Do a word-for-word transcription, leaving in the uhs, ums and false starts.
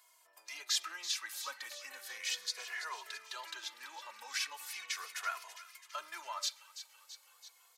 The experience reflected innovations that heralded Delta's new emotional future of travel. A nuanced